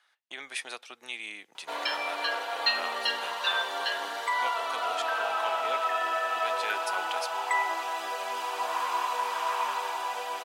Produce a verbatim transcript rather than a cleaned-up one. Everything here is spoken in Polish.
i my byśmy zatrudnili dziennikarza, kogoś, kogokolwiek, kto będzie cały czas